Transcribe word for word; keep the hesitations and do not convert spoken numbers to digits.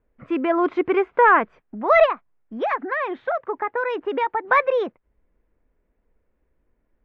Тебе лучше перестать. Боря, я знаю шутку, которая тебя подбодрит.